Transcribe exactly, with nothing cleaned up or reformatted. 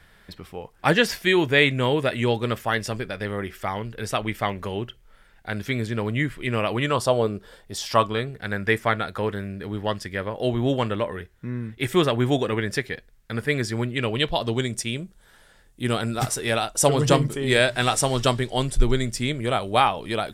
before. I just feel they know that you're gonna find something that they've already found, and it's like we found gold. And the thing is, you know, when you you know like when you know someone is struggling and then they find that gold and we won together, or we all won the lottery, mm. it feels like we've all got the winning ticket. And the thing is, when you know when you're part of the winning team, you know, and that's yeah, like someone's jumping, yeah, and like someone's jumping onto the winning team, you're like, wow, you're like,